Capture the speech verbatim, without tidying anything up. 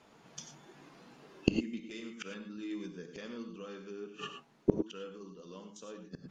He became friendly with the camel driver who traveled alongside him.